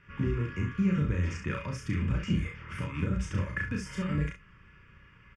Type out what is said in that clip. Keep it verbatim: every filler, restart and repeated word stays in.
in ihre Welt der Osteopathie. Vom Nerd Talk bis zur Anekdote.